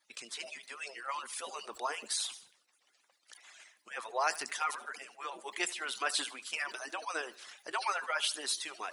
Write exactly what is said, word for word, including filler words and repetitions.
to continue doing your own fill in the blanks. We have a lot to cover, and we'll we'll get through as much as we can. But I don't want to I don't want to rush this too much.